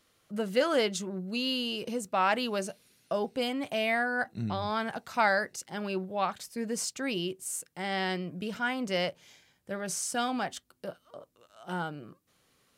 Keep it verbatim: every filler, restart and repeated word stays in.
the village, we his body was open air mm. on a cart, and we walked through the streets, and behind it there was so much uh, um